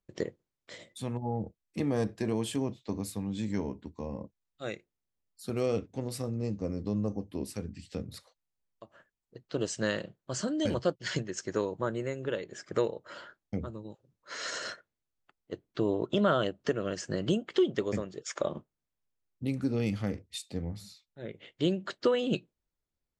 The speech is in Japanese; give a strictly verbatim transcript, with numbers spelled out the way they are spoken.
て。その、今やってるお仕事とか、その事業とか、はい。それはこのさんねんかんでどんなことをされてきたんですか？あ、えっとですね、まあ3はい、年も経ってないんですけど、まあにねんぐらいですけど、はい、あの、えっと、今やってるのがですね、リンクトインってごはい。存知ですか？リンクドイン、はい、知ってます。はい。リンクトイン